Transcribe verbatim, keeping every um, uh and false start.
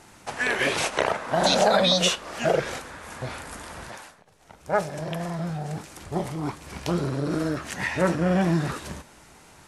Zabić!